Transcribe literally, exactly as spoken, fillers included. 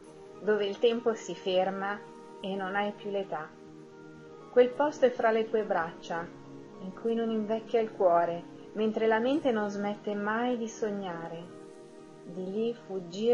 dove il tempo si ferma e non hai più l'età. Quel posto è fra le tue braccia, in cui non invecchia il cuore, mentre la mente non smette mai di sognare. Di lì fuggire